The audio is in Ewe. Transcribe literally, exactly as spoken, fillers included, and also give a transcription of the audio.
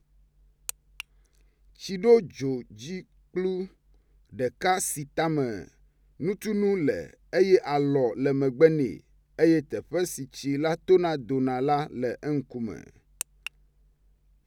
Tsi ɖo dzo dzi kplu ɖeka si tame nutunu le eye alɔ le megbe nɛ eye teƒe si tsi la tona dona la le eŋkume.